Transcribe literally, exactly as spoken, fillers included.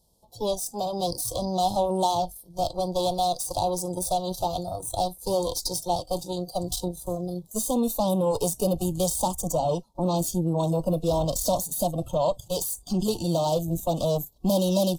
happiest moments in my whole life, that when they announced that I was in the semi-finals, I feel it's just like a dream come true for me. The semi-final is going to be this Saturday on I T V one. You're going to be on. It starts at seven o'clock. It's completely live in front of many, many